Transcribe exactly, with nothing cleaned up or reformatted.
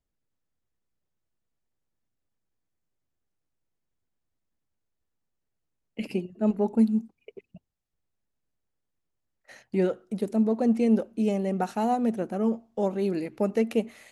Es que yo tampoco, en- yo, yo tampoco entiendo. Y en la embajada me trataron horrible. Ponte que